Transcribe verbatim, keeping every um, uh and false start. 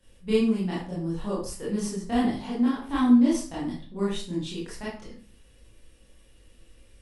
Bingley met them with hopes that Missus Bennet had not found Miss Bennet worse than she expected.